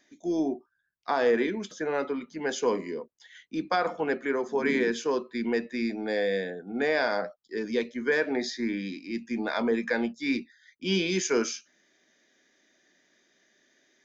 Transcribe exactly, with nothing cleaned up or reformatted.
αερίου στην Ανατολική Μεσόγειο. Υπάρχουν πληροφορίες ότι με την νέα διακυβέρνηση, την αμερικανική ή ίσως